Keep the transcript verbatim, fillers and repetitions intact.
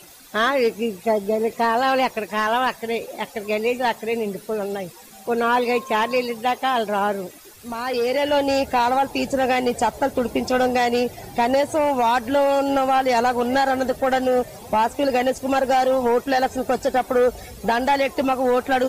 కాలువలు ఎక్కడ కాలువ అక్కడే, ఎక్కడ గలీజులు అక్కడే నిండిపోయి ఉన్నాయి. ఓ నాలుగైదు సార్లు వెళ్ళిన దాకా వాళ్ళు రారు. మా ఏరియాలోని కాలువలు తీర్చడం కానీ, చెత్తలు తుడిపించడం కానీ, కనీసం వార్డులో ఉన్న వాళ్ళు ఎలాగ ఉన్నారన్నది కూడాను వాసుపల్లి గణేష్ కుమార్ గారు ఓట్లు ఎలక్షన్కి వచ్చేటప్పుడు దండాలు ఎట్టి మాకు ఓట్లు అడుగు